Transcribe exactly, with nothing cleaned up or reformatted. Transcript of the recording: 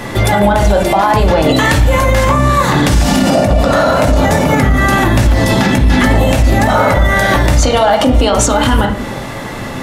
And one is with body weight. So you know what I can feel? So I had my